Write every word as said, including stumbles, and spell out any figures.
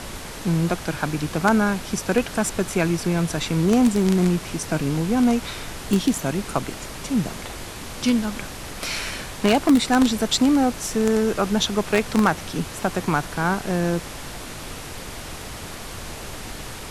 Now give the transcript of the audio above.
doktor habilitowana, historyczka specjalizująca się między innymi w historii mówionej i historii kobiet. Dzień dobry. Dzień dobry. No ja pomyślałam, że zaczniemy od, od naszego projektu Matki, Statek Matka.